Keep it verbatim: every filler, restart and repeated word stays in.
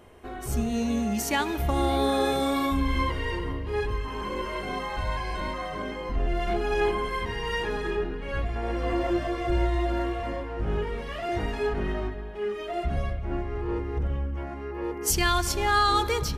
喜相逢，小小的桥。